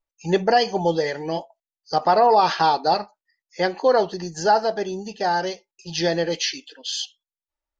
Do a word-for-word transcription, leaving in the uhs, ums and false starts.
In ebraico moderno, la parola hadar è ancora utilizzata per indicare il genere Citrus.